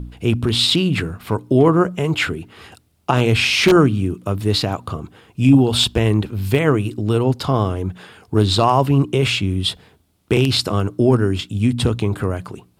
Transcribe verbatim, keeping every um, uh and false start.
a procedure for order entry, I assure you of this outcome. You will spend very little time resolving issues based on orders you took incorrectly.